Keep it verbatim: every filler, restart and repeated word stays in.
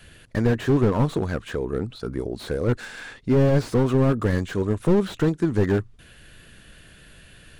"And their children also have children," said the old sailor. "Yes, those are our grandchildren, full of strength and vigor."